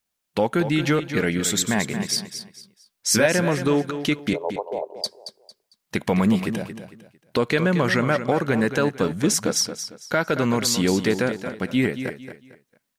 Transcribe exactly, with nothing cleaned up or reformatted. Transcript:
Tokio dydžio yra jūsų smegenys. Sveria maždaug kiek pieno botelis. Tik pamanykite, tokiame mažame organe telpa viskas, ką kada nors jautėte ar patyrėte.